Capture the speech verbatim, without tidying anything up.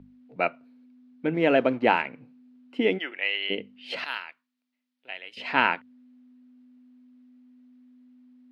แบบมันมีอะไรบางอย่างที่ยังอยู่ในฉากหลายๆฉาก